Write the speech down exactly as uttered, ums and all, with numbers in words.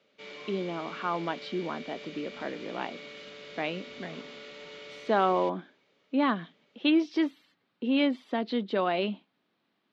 you know, how much you want that to be a part of your life, right? Right. So, yeah, he's just, he is such a joy.